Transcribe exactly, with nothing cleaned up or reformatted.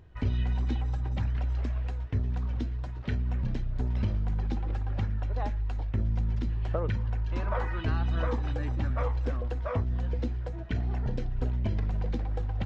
Okay. Terus. Animals are not hurt in the making of this film.